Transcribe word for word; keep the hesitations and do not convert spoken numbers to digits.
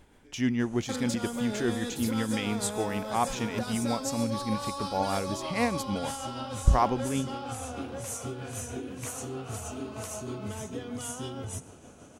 Junior, which is going to be the future of your team and your main scoring option? And do you want someone who's going to take the ball out of his hands more? Probably.